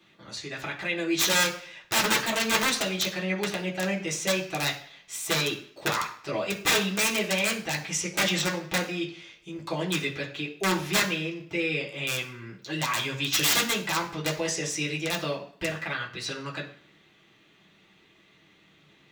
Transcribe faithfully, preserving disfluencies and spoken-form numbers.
Una sfida fra Krajinovic e Pablo Carreño Busta, vince Carreño Busta nettamente sei tre sei quattro. E poi il main event, anche se qua ci sono un po' di incognite, perché ovviamente ehm, Lajovic scende in campo dopo essersi ritirato per crampi, se non ho capito